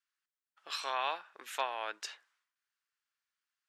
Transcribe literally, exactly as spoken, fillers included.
Ra vad.